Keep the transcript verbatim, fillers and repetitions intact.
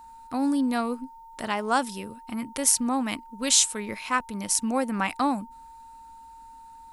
Only know that I love you, and at this moment wish for your happiness more than my own.